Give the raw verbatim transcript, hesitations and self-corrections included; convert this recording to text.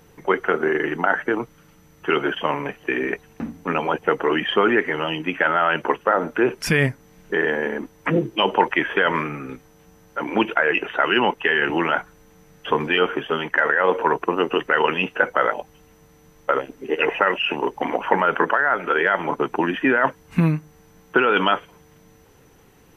encuestas de imagen, creo que son este, una muestra provisoria que no indica nada importante. Sí. Eh, no porque sean... Muy, hay, sabemos que hay algunos sondeos que son encargados por los propios protagonistas para para usar su, como forma de propaganda, digamos, de publicidad, mm. pero además